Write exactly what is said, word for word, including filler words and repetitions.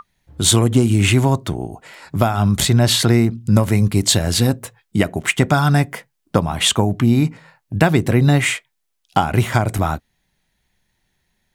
Zloději životů vám přinesli novinky tečka cé zet Jakub Štěpánek, Tomáš Skoupí, David Ryneš a Richard Vák.